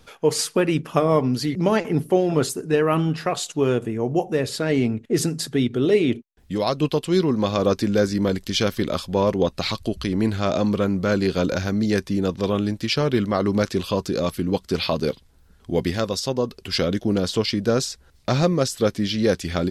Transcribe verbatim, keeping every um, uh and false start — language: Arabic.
or sweaty palms, it might inform us that they're untrustworthy or what they're saying isn't to be believed. يعد تطوير المهارات اللازمة لاكتشاف الأخبار والتحقق منها أمرا بالغ الأهمية نظرا لانتشار المعلومات الخاطئة في الوقت الحاضر. وبهذا الصدد تشاركنا سوشيداس أهم استراتيجياتها